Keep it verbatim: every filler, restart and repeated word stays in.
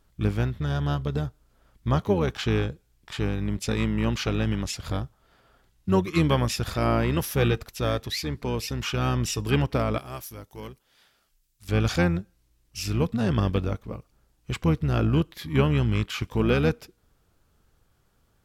לבין תנאי המעבדה. מה קורה כש, כשנמצאים יום שלם עם מסכה? נוגעים במסכה, היא נופלת קצת, עושים פה, עושים שם, מסדרים אותה על האף והכל. ולכן, זה לא תנאי מעבדה כבר. יש פה התנהלות יומיומית שכוללת